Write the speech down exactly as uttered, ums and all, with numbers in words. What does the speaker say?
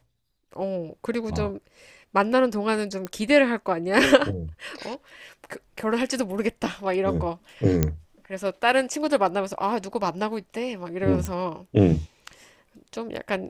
어, 그리고 아, 좀 만나는 동안은 좀 기대를 할 거 아니야? 응, 어? 그- 결혼할지도 모르겠다. 막 이런 응, 거. 응, 그래서 다른 친구들 만나면서 아, 누구 만나고 있대. 막 응, 이러면서 응, 좀 약간